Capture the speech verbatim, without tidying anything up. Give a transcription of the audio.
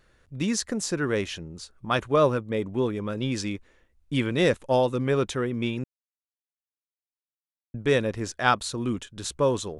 These considerations might well have made William uneasy, even if all the military means had been at his absolute disposal.